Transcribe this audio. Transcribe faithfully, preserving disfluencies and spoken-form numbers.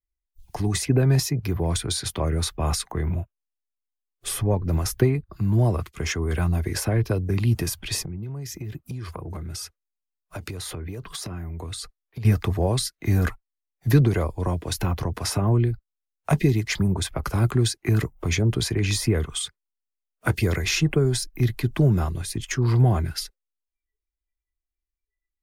klausydamėsi gyvosios istorijos pasakojimų. Suvokdamas tai, nuolat prašiau Ireną Veisaitę dalytis prisiminimais ir įžvalgomis apie Sovietų Sąjungos, Lietuvos ir Vidurio Europos teatro pasaulį, apie reikšmingus spektaklius ir pažintus režisierius, apie rašytojus ir kitų meno sričių žmonės.